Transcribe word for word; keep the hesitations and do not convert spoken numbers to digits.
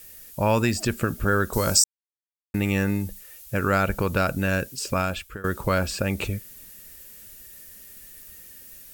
all these different prayer requests sending in at radical dot net slash prayer requests. Thank you.